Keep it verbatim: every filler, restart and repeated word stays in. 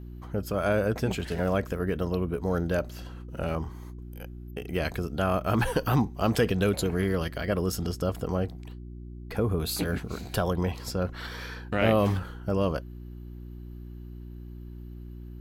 It's uh, it's interesting. I like that we're getting a little bit more in depth. Um, yeah, because now I'm I'm I'm taking notes over here. Like I got to listen to stuff that my co-hosts are telling me. So, right. um, I love it.